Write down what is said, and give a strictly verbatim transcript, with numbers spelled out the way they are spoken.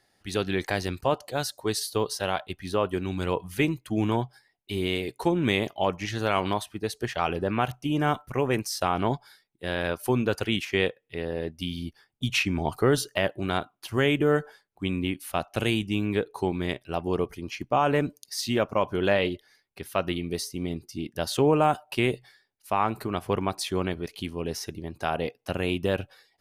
episodio del Kaizen Podcast. Questo sarà episodio numero ventuno e con me oggi ci sarà un ospite speciale ed è Martina Provenzano, eh, fondatrice eh, di Ichimockers. È una trader, quindi fa trading come lavoro principale, sia proprio lei che fa degli investimenti da sola, che fa anche una formazione per chi volesse diventare trader